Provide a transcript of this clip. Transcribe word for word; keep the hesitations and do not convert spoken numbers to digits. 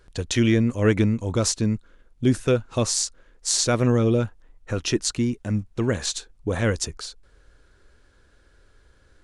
Tertullian, Origen, Augustine, Luther, Huss, Savonarola, Helchitsky, and the rest were heretics.